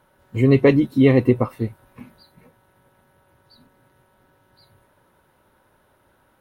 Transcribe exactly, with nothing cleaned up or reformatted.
Je n'ai pas dit qu'hier était parfait.